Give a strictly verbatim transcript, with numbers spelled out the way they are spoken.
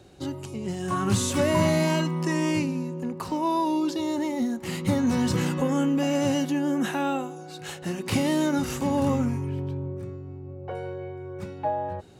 I swear that they've been closing in, in this one bedroom house that I can't afford.